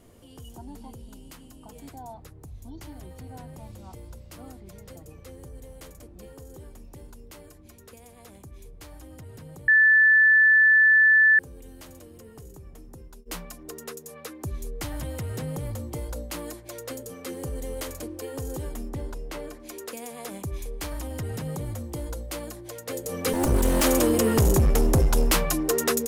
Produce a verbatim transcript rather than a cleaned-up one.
この先、国道にじゅういちごうせんを通るルートです。